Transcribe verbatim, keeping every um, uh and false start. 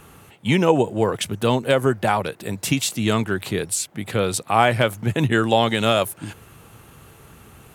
You know what works, but don't ever doubt it, and teach the younger kids, because I have been here long enough.